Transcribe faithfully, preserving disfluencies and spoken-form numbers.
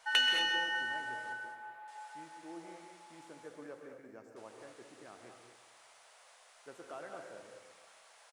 त्यांच्याबद्दल मी पुन्हा एकदा सांगतो की तोही ती संख्या थोडी आपल्या इकडे जास्त वाटते आणि त्याची ते आहे. त्याचं कारण असं आहे